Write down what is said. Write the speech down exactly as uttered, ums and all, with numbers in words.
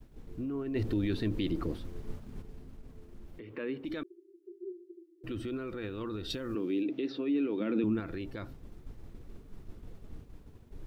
no en estudios empíricos. Estadísticamente, la inclusión alrededor de Chernobyl es hoy el hogar de una rica